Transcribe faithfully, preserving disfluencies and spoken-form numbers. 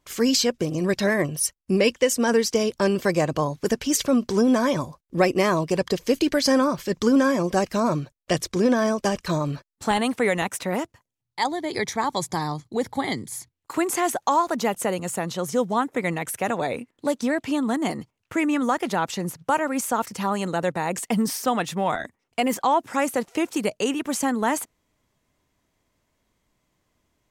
free shipping and returns. Make this Mother's Day unforgettable with a piece from Blue Nile. Right now, get up to fifty percent off at Blue Nile dot com. That's Blue Nile dot com. Planning for your next trip? Elevate your travel style with Quince. Quince has all the jet-setting essentials you'll want for your next getaway, like European linen, premium luggage options, buttery soft Italian leather bags, and so much more. And is all priced at fifty to eighty percent less